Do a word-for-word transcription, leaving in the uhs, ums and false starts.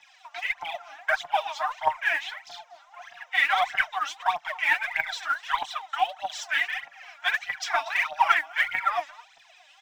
people as well as our foundations. Adolf Hitler's propaganda minister Joseph Goebbels stated that if you tell a lie big enough,